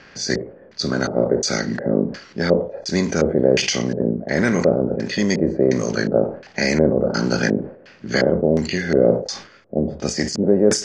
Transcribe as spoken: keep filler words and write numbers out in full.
ich zu meiner Arbeit sagen kann. Ihr habt im Winter vielleicht schon in dem einen oder anderen Krimi gesehen oder in der einen oder anderen Werbung gehört. Und da sitzen wir jetzt